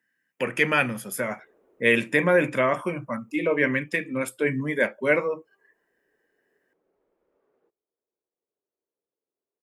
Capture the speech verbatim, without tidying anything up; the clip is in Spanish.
¿Por qué manos? O sea, el tema del trabajo infantil, obviamente, no estoy muy de acuerdo.